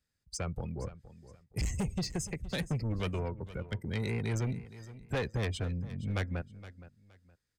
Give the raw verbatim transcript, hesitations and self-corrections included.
szempontból. szempontból. És ezek nagyon durva dolgok lettek. Én, én, én teljesen megment.